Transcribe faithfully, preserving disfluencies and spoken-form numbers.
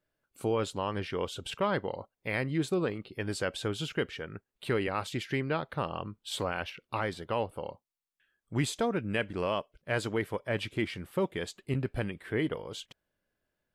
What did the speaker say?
for as long as you're a subscriber, and use the link in this episode's description, curiositystream.com slash Isaac Arthur. We started Nebula up as a way for education-focused, independent creators